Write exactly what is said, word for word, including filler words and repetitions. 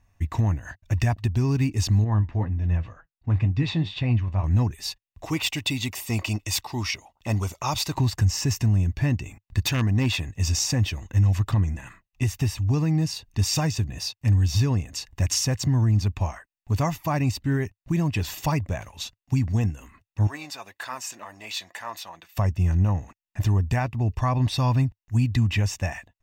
every corner, adaptability is more important than ever. When conditions change without notice, quick strategic thinking is crucial. And with obstacles consistently impending, determination is essential in overcoming them. It's this willingness, decisiveness, and resilience that sets Marines apart. With our fighting spirit, we don't just fight battles, we win them. Marines are the constant our nation counts on to fight the unknown. And through adaptable problem solving, we do just that.